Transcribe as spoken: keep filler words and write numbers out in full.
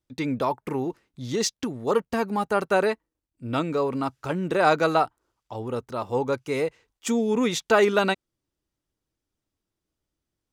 ಟಿಂಗ್ doctor ಎಷ್ಟ್ ಒರ್ಟಾಗ್ ಮಾತಾಡ್ತಾರೆ, ನಂಗ್ ಅವ್ರ್ನ ಕಂಡ್ರೇ ಆಗಲ್ಲ, ಅವ್ರತ್ರ ಹೋಗಕ್ಕೆ ಚೂರೂ ಇಷ್ಟ ಇಲ್ಲ ನಂಗ್.